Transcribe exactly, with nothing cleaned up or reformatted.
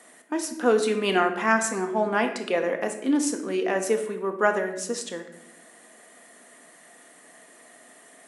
I suppose you mean our passing a whole night together as innocently as if we were brother and sister.